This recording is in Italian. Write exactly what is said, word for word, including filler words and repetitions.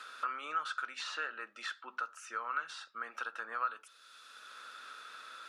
Armino scrisse le Disputationes mentre teneva lezioni.